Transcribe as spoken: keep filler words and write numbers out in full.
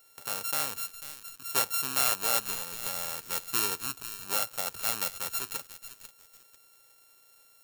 connaissance, il faut absolument avoir de, de, de la théorie pour pouvoir comprendre la pratique.